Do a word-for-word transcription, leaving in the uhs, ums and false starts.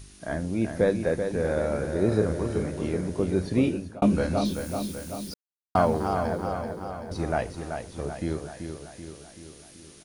and we felt that uh, there is an opportunity here because the three incumbents now have, have, have, have, have, have, have, have, have, have, have, have, have, have,